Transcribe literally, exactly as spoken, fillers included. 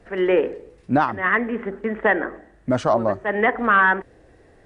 في الله. نعم. انا عندي ستين سنه. ما شاء الله. بستناك مع